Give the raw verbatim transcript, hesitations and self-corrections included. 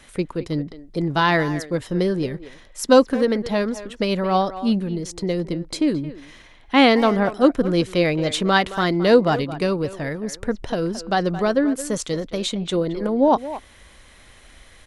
frequented environs were familiar, spoke of them in terms which made her all eagerness to know them too, and on her openly fearing that she might find nobody to go with her, was proposed by the brother and sister that they should join in a walk.